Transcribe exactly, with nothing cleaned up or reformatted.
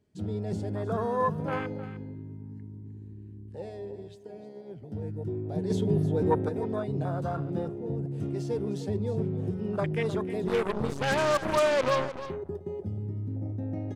Mines en el ojo, desde luego, parece un juego, pero no hay nada mejor que ser un señor de aquello que vieron mis abuelos.